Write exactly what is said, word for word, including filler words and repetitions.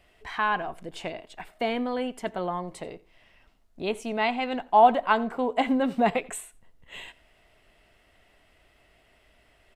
part of the church, a family to belong to. Yes, you may have an odd uncle in the mix,